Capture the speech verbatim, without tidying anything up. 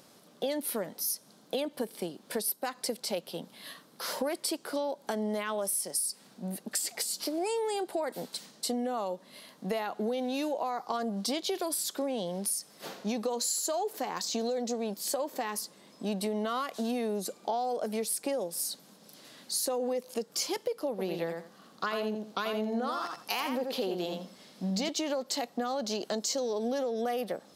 inference, empathy, perspective taking, critical analysis. It's extremely important to know that when you are on digital screens, you go so fast, you learn to read so fast, you do not use all of your skills. So with the typical reader, I'm, I'm not advocating digital technology until a little later.